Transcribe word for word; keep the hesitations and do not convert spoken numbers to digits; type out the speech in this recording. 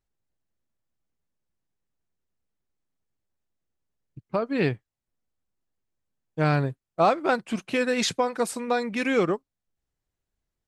Tabii yani. Abi ben Türkiye'de İş Bankası'ndan giriyorum.